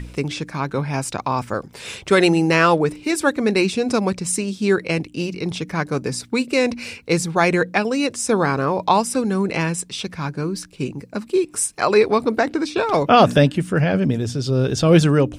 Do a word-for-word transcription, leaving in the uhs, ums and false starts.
things Chicago has to offer. Joining me now with his recommendations on what to see, hear, and eat in Chicago this weekend is writer Elliot Serrano, also known as Chicago's King of Geeks. Elliot, welcome back to the show. Oh, thank you for having me. This is a, it's always a real